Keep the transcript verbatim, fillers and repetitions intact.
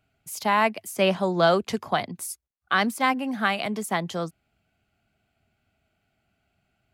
Hashtag say hello to Quince. I'm snagging high-end essentials